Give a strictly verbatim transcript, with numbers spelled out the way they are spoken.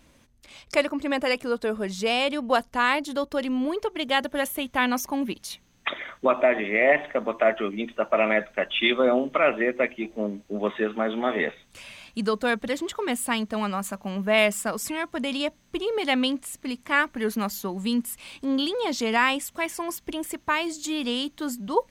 Quero cumprimentar aqui o doutor Rogério. Boa tarde, doutor, e muito obrigada por aceitar nosso convite. Boa tarde, Jéssica. Boa tarde, ouvintes da Paraná Educativa. É um prazer estar aqui com, com vocês mais uma vez. E, doutor, para a gente começar, então, a nossa conversa, o senhor poderia, primeiramente, explicar para os nossos ouvintes, em linhas gerais, quais são os principais direitos do